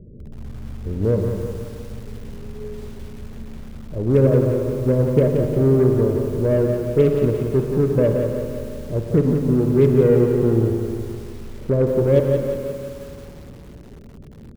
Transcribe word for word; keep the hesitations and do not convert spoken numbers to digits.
Amen. I realized John chapter four is a large portion of the picture, but I couldn't do a video to slice it up.